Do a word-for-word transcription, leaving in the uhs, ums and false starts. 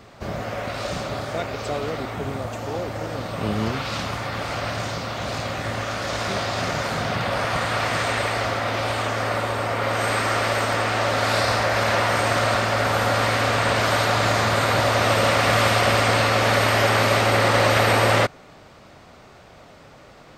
In fact, it's already pretty much full, too. Mm-hmm.